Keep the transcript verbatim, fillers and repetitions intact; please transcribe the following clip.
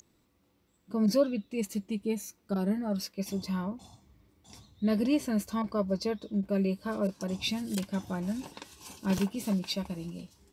कमज़ोर वित्तीय स्थिति के कारण और उसके सुझाव, नगरीय संस्थाओं का बजट, उनका लेखा और परीक्षण, लेखा पालन आदि की समीक्षा करेंगे।